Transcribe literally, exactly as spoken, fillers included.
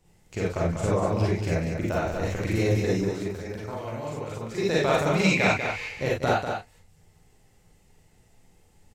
jotka seuraa musiikkia, niin pitää ehkä piti eniten juuri siitä osuudesta, mutta siitä ei päästä mihinkään, että